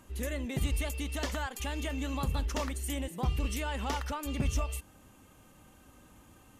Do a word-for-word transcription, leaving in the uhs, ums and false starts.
Tren bizi tehdit ederken Cem Yılmaz'dan komiksiniz. Batur Cihay Hakan gibi çok